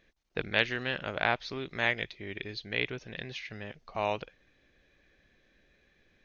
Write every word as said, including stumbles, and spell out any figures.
The measurement of absolute magnitude is made with an instrument called